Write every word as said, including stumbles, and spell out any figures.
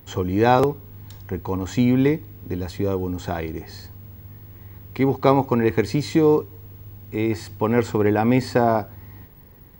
consolidado, reconocible de la ciudad de Buenos Aires. ¿Qué buscamos con el ejercicio? Es poner sobre la mesa